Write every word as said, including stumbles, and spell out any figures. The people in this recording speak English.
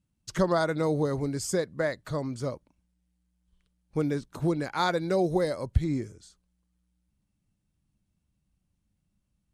come out of nowhere, when the setback comes up, when the, when the out of nowhere appears.